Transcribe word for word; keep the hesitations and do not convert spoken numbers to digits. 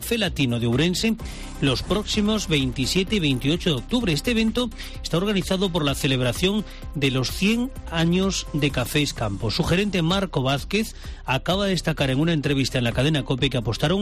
Café Latino de Ourense los próximos veintisiete y veintiocho de octubre. Este evento está organizado por la celebración de los cien años de Cafés Campos. Su gerente Marco Vázquez acaba de destacar en una entrevista en la cadena COPE que apostaron